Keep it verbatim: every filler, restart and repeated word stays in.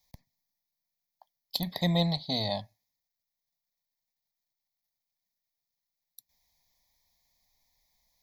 Keep him in here!